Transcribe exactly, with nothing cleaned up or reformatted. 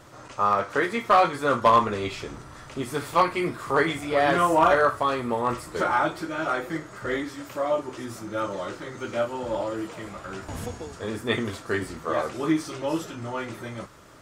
Uh, Crazy Frog is an abomination. He's a fucking crazy-ass, you know terrifying monster. To add to that, I think Crazy Frog is the devil. I think the devil already came to Earth. And his name is Crazy Frog. Yeah, well, he's the most annoying thing.